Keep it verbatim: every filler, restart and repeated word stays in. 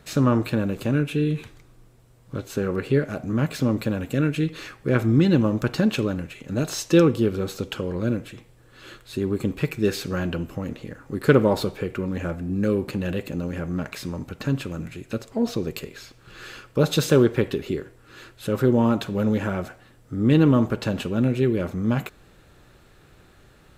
maximum kinetic energy, let's say over here, at maximum kinetic energy, we have minimum potential energy, and that still gives us the total energy. See, we can pick this random point here. We could have also picked when we have no kinetic and then we have maximum potential energy. That's also the case. But let's just say we picked it here. So if we want, when we have minimum potential energy, we have max